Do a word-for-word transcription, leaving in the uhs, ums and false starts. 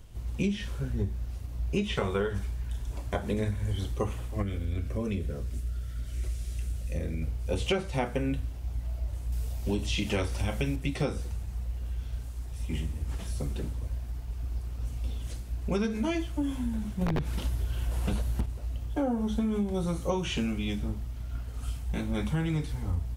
each each other happening as performing in Ponyville. And it's just happened, which she just happened because it's usually something. With a nice there was, was this ocean view and then turning into